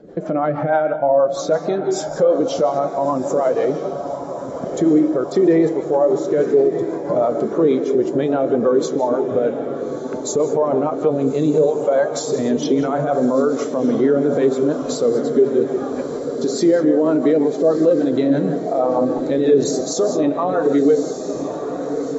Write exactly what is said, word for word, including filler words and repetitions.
And I had our second COVID shot on Friday, two week or two days before I was scheduled uh, to preach, which may not have been very smart, but so far I'm not feeling any ill effects. And she and I have emerged from a year in the basement, so it's good to, to see everyone and be able to start living again. Um, and it is certainly an honor to be with